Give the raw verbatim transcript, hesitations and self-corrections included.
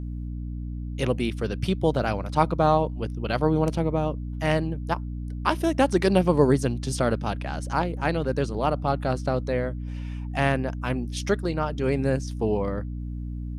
It'll be for the people that I want to talk about with whatever we want to talk about. And that, I feel like that's a good enough of a reason to start a podcast. I, I know that there's a lot of podcasts out there, and I'm strictly not doing this for